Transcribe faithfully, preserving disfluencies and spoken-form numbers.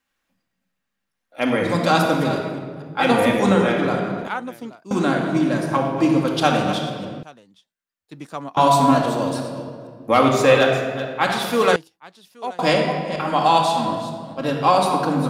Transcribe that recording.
Emre. He's gone to Aston Villa. I don't Emre, think Unai realize. I don't think Unai realized how big of a challenge to become an Arsenal manager was. Why would you say that? I just feel like, I just feel okay, like, I'm at Arsenal, but then Arsenal becomes a